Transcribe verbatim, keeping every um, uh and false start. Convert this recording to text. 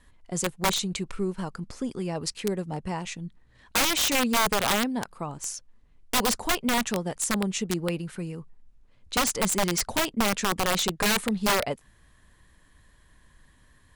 as if wishing to prove how completely I was cured of my passion. "I assure you that I am not cross. It was quite natural that someone should be waiting for you, just as it is quite natural that I should go from here at